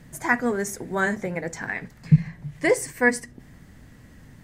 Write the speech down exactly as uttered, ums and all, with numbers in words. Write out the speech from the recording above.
Let's tackle this one thing at a time. This first